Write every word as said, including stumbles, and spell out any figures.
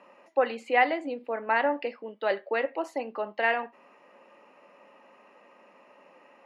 policiales informaron que junto al cuerpo se encontraron